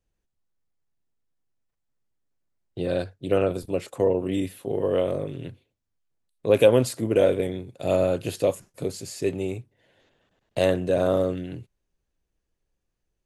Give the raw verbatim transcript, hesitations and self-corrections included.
Yeah, you don't have as much coral reef or um like I went scuba diving uh just off the coast of Sydney and um